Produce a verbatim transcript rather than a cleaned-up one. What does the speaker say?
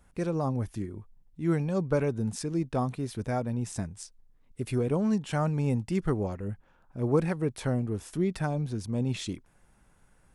Get along with you. You are no better than silly donkeys without any sense. If you had only drowned me in deeper water, I would have returned with three times as many sheep."